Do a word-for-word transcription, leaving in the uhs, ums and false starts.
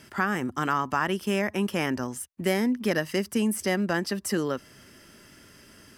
Prime on all body care and candles. Then get a fifteen stem bunch of tulip.